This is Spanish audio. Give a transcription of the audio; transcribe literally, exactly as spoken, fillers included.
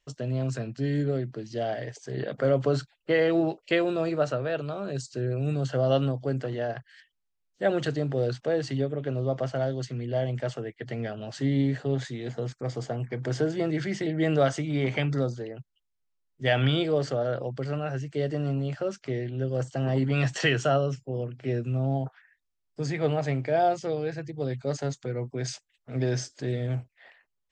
pues, tenía un sentido y pues ya, este, ya, pero pues, ¿qué, u- qué uno iba a saber, ¿no? Este, uno se va dando cuenta ya, ya mucho tiempo después y yo creo que nos va a pasar algo similar en caso de que tengamos hijos y esas cosas, aunque pues es bien difícil viendo así ejemplos de, de amigos o, o personas así que ya tienen hijos que luego están ahí bien estresados porque no, sus hijos no hacen caso, ese tipo de cosas, pero pues, este...